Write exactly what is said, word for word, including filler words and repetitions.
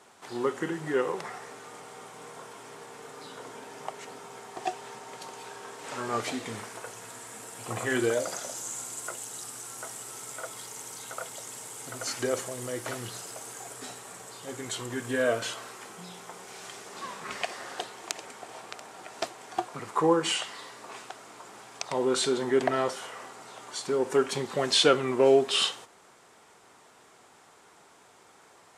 Look at it go. I don't know if you can, you can hear that. It's definitely making making some good gas. But of course, all this isn't good enough. Still thirteen point seven volts.